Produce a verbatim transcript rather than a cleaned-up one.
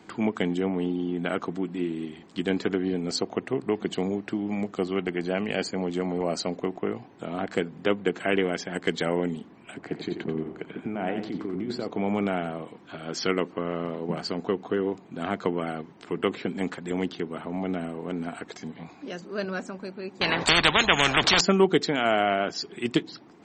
tu mukan je mu yi da aka bude gidan talabijin na Sokoto lokacin hutu muka zo daga jami'a sai mu je mu yi wasan kwaikwayo don haka dab da karewa sai aka jawo ni aka ce to na aiki producer kuma muna sarrafa wasan kwaikwayo don haka ba production din kaɗai muke ba har muna wannan acting din. Yes, wani wasan kwaikwayo kenan. Eh daban-daban lokacin lokacin a